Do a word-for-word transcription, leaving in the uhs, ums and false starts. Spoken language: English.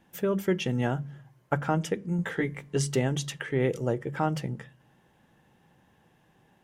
In Fairfield, Virginia, Accotink Creek is dammed to create Lake Accotink.